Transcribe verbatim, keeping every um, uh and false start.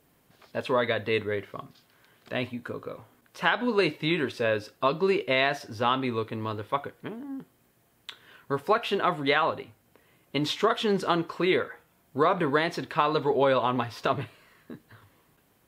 That's where I got Dade Raid from. Thank you, Coco. Tabule Theater says, ugly ass zombie looking motherfucker. Mm. Reflection of reality. Instructions unclear. Rubbed rancid cod liver oil on my stomach.